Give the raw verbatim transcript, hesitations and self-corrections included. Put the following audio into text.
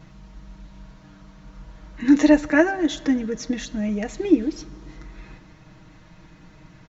ну ты рассказываешь что нибудь смешное я смеюсь